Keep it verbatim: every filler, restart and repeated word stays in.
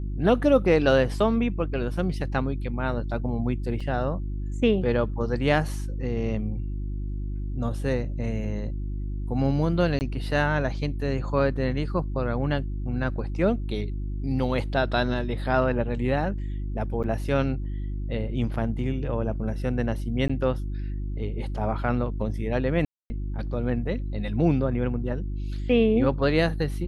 No creo que lo de zombie, porque lo de zombie ya está muy quemado, está como muy trillado, Sí, pero podrías, eh, no sé, eh, como un mundo en el que ya la gente dejó de tener hijos por alguna una cuestión que no está tan alejado de la realidad. La población eh, infantil o la población de nacimientos eh, está bajando considerablemente actualmente en el mundo, a nivel mundial. Y sí. vos podrías decir